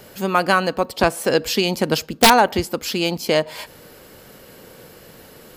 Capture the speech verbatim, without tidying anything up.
wymagany podczas przyjęcia do szpitala, czy jest to przyjęcie